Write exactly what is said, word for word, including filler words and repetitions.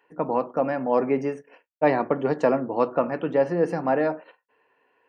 का बहुत कम है, मॉर्गेजेस का यहाँ पर जो है चलन बहुत कम है। तो जैसे जैसे हमारे